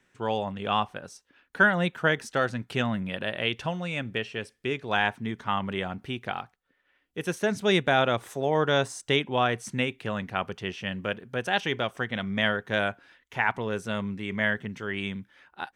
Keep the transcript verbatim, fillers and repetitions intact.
role on The Office. Currently, Craig stars in Killing It, a tonally ambitious, big-laugh new comedy on Peacock. It's ostensibly about a Florida statewide snake-killing competition, but but it's actually about freaking America, capitalism, the American dream. Uh,